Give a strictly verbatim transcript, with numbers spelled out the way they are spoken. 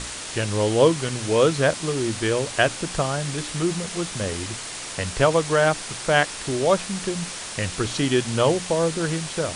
General Logan was at Louisville at the time this movement was made, and telegraphed the fact to Washington and proceeded no farther himself.